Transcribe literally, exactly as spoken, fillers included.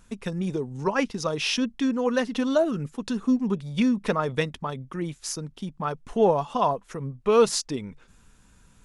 I can neither write as I should do, nor let it alone, for to whom but you can I vent my griefs, and keep my poor heart from bursting?